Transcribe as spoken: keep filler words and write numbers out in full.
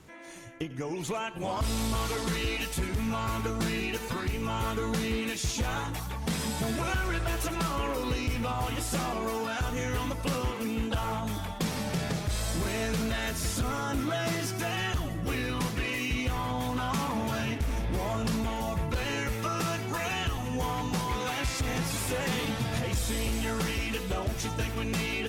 It goes like one margarita, two margarita, three margarita shot. Don't worry about tomorrow, leave all your sorrow out here on the floating dock. When that sun lays down, we'll be on our way. One more barefoot round, one more last chance to say, hey senorita, don't you think we need a